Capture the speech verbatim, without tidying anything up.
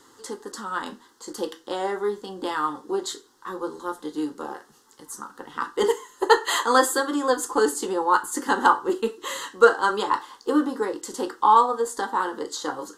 took the time to take everything down, which I would love to do, but it's not going to happen unless somebody lives close to me and wants to come help me. But um, yeah, it would be great to take all of this stuff out of its shelves